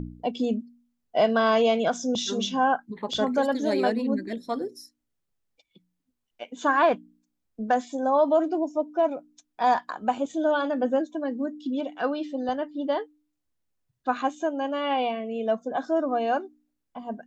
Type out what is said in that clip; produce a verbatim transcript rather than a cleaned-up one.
اكيد. آه، ما يعني اصل مش مش ها ما مش فكرتيش هفضل ابذل تغيري مجهود المجال خالص؟ ساعات. بس اللي هو برضه بفكر، آه، بحس اللي هو انا بذلت مجهود كبير قوي في اللي انا فيه ده، فحاسه ان انا يعني لو في الاخر غيرت هبقى